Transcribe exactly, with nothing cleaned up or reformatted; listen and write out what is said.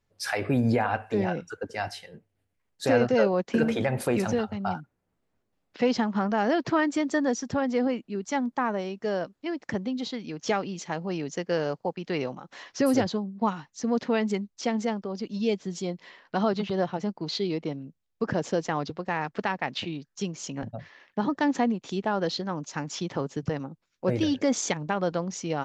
才会压低它的这个价钱。所以它的这个体量非常庞大。非常庞大，那突然间真的是突然间会有这样大的一个，因为肯定就是有交易才会有这个货币对流嘛，所以我想说，哇，怎么突然间降这样多，就一夜之间，然后我就觉得好像股市有点不可测，这样我就不敢不大敢去进行了。然后刚才你提到的是那种长期投资，对吗？我第一个想到的东西啊，